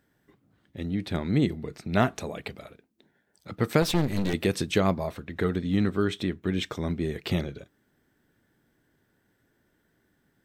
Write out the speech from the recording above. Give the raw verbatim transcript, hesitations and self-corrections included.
And you tell me what's not to like about it. A professor in India gets a job offer to go to the University of British Columbia, Canada.